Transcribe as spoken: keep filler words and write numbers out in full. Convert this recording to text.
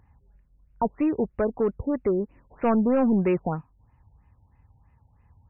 ਅਸੀਂ ਉੱਪਰ ਕੋਠੇ 'ਤੇ ਸੌਂਦੇ ਹੁੰਦੇ ਸਾਂ।